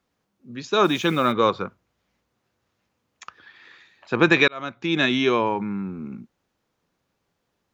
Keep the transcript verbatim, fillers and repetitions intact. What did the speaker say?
Vi stavo dicendo una cosa. Sapete che la mattina io mh,